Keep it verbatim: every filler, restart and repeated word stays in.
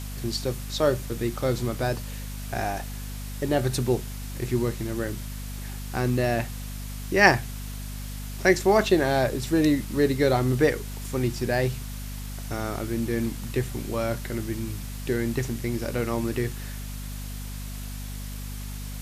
and stuff. Sorry for the clothes on my bed. Uh, inevitable if you work in a room. And uh, yeah, thanks for watching. Uh, it's really really good. I'm a bit funny today. Uh, I've been doing different work and I've been doing different things that I don't normally do.